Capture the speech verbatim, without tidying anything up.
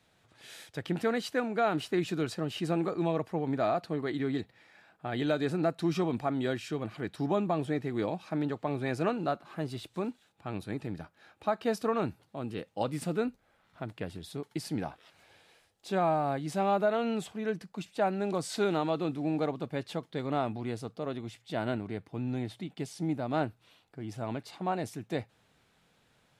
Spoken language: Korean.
자, 김태원의 시대음감, 시대 이슈들 새로운 시선과 음악으로 풀어봅니다. 토요일과 일요일. 아, 일라디오에서는 낮 두 시 오 분, 밤 열 시 오 분 하루에 두 번 방송이 되고요. 한민족 방송에서는 낮 한 시 십 분 방송이 됩니다. 팟캐스트로는 언제 어디서든 함께 하실 수 있습니다. 자, 이상하다는 소리를 듣고 싶지 않는 것은 아마도 누군가로부터 배척되거나 무리해서 떨어지고 싶지 않은 우리의 본능일 수도 있겠습니다만 그 이상함을 참아냈을 때